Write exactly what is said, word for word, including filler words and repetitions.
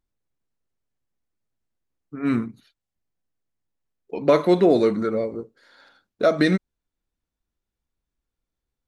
Hmm. Bak o da olabilir abi. Ya benim